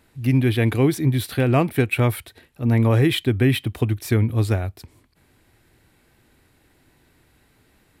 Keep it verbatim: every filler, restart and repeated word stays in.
ginn durch eng großindustrielle Landwirtschaft an enger hechte beichte Produktion ersät.